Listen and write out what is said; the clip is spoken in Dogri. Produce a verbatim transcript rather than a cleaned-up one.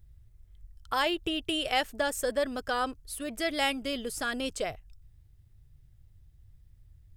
आई. टी. टी. ऐफ्फ. दा सदर मकाम स्विट्जरलैंड दे लुसाने च ऐ।